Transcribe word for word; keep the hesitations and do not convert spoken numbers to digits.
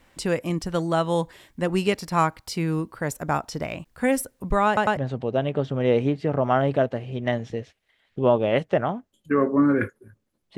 to it into the level that we get to talk to Chris about today. Chris brought Mesopotámicos, sumerios, egipcios, romanos y cartagineses. Supongo que este, ¿no? Yo voy a poner este.